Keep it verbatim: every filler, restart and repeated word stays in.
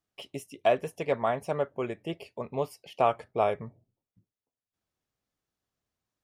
ist die älteste gemeinsame Politik und muss stark bleiben.